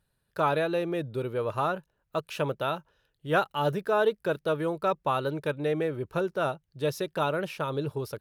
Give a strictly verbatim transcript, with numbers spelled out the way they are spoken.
कार्यालय में दुर्व्यवहार, अक्षमता या आधिकारिक कर्तव्यों का पालन करने में विफलता जैसे कारण शामिल हो सकते हैं।